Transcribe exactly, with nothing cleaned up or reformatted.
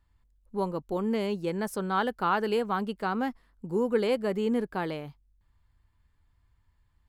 உங்க பொண்ணு என்ன சொன்னாலும் காதுலயே வாங்கிக்காம கூகுளே கதின்னு இருக்காளே.